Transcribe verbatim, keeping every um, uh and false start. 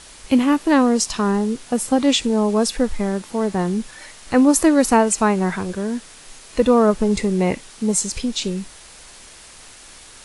In half an hour's time a sluttish meal was prepared for them, and whilst they were satisfying their hunger, the door opened to admit Missus Peachey.